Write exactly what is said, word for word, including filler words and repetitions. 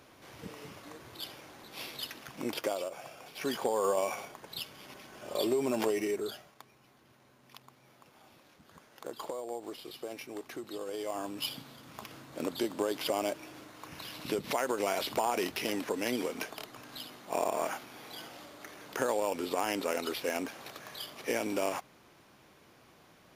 It's got a three-core uh, aluminum radiator. Got coil-over suspension with tubular A-arms and the big brakes on it. The fiberglass body came from England. Uh, parallel designs, I understand. And uh,